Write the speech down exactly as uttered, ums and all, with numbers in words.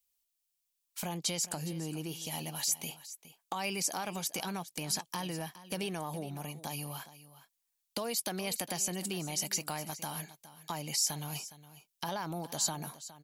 Francesca hymyili vihjailevasti. Ailis arvosti anoppiensa älyä ja vinoa huumorintajua. Toista miestä tässä nyt viimeiseksi kaivataan, Ailis sanoi. Älä muuta sano.